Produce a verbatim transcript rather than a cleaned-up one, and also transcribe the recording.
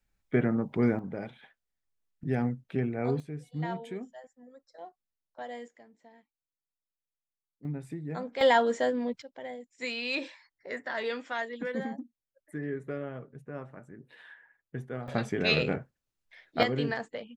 pero no puede andar. Y aunque la Aunque uses la mucho, usas mucho para descansar. una silla. Aunque la usas mucho para des sí, está bien fácil, ¿verdad? Sí, estaba estaba fácil. Estaba fácil, la Okey, verdad. le A ver, atinaste.